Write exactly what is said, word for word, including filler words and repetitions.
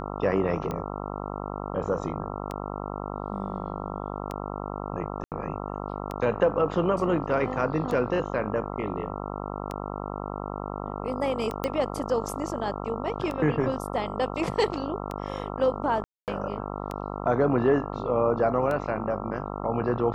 क्या ही रह गया है, ऐसा सीन है। देखते भाई करते अब सुनना पड़ेगा, एक आध दिन चलते हैं स्टैंड अप के लिए। नहीं नहीं इतने भी अच्छे जोक्स नहीं सुनाती हूँ मैं कि मैं बिल्कुल स्टैंड अप ही कर लूँ, लोग भाग जाएंगे। अगर मुझे जाना होगा ना स्टैंड अप में और मुझे जोक्स